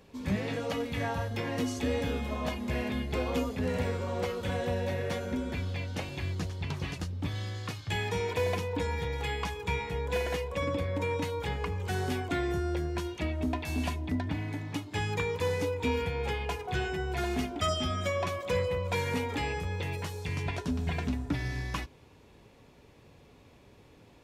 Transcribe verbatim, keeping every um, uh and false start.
Pero ya no es el momento de volver.